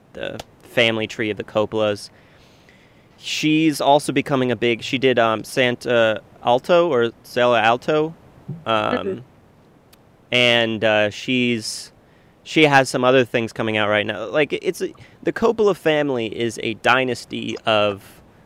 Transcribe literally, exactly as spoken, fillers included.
the family tree of the Coppolas. She's also becoming a big, she did um, Santa Alto or Sella Alto. Um, and uh, she's, she has some other things coming out right now. Like, it's, a, the Coppola family is a dynasty of